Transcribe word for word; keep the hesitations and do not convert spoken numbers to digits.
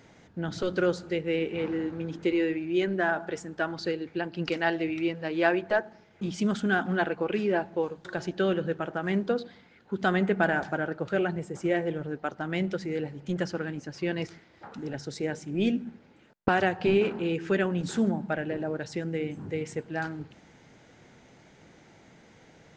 Nosotros desde el Ministerio de Vivienda presentamos el Plan Quinquenal de Vivienda y Hábitat. Hicimos una, una recorrida por casi todos los departamentos justamente para, para recoger las necesidades de los departamentos y de las distintas organizaciones de la sociedad civil para que eh, fuera un insumo para la elaboración de, de ese plan